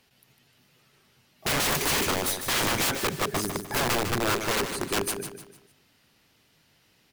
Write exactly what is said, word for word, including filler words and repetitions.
On occasions, he rejected because of the power of moral charges against him.